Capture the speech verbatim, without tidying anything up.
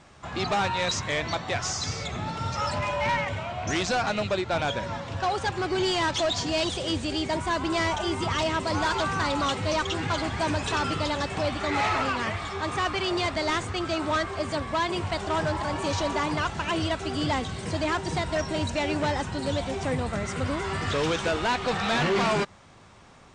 Ibanez and Matias. Riza, anong balita natin? Kausap maguli uh, Coach Yeng si A Z Reed. Ang sabi niya, A Z, I have a lot of timeout. Kaya kung pagod ka, magsabi ka lang at pwede kang magpahinga. Ang sabi rin niya, the last thing they want is a running Petron on transition dahil napakahirap pigilan. So they have to set their plays very well as to limit their turnovers. Magu? So with the lack of manpower